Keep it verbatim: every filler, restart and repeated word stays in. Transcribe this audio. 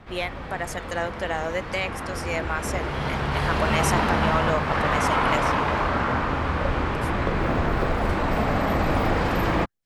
bien para hacer traductorado de textos y demás en, en, en japonés, español o japonés, inglés.